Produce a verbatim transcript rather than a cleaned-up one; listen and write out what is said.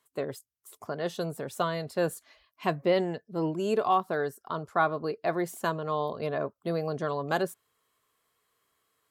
their clinicians, their scientists, have been the lead authors on probably every seminal, you know, New England Journal of Medicine